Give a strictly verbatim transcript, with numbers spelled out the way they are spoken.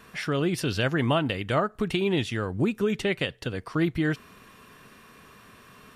Releases every Monday, Dark Poutine is your weekly ticket to the creepier